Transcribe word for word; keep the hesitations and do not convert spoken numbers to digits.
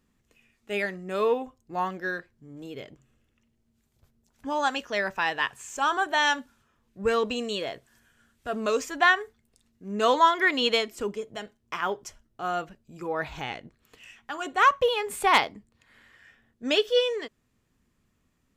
They are no longer needed. Well, let me clarify that. Some of them will be needed, but most of them no longer needed, so get them out of your head. And with that being said, making